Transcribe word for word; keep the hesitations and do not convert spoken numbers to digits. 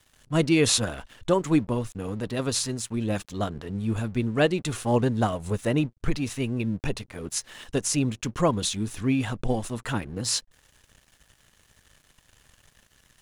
My dear sir, don't we both know that ever since we left London you have been ready to fall in love with any pretty thing in petticoats that seemed to promise you three ha'porth of kindness?